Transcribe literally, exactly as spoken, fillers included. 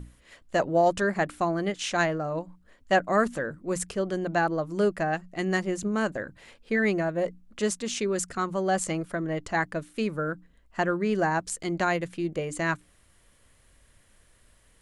that Walter had fallen at Shiloh, that Arthur was killed in the Battle of Leucah, and that his mother, hearing of it just as she was convalescing from an attack of fever, had a relapse and died a few days after.